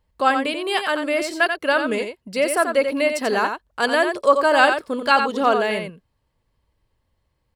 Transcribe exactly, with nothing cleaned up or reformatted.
कौंडिन्य अन्वेषणक क्रममे जे सब देखने छलाह अनन्त ओकर अर्थ हुनका बुझौलनि।